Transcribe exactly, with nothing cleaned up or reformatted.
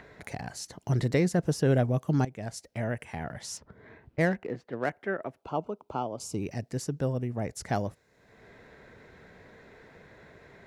Podcast. On today's episode, I welcome my guest, Eric Harris. Eric is Director of Public Policy at Disability Rights California.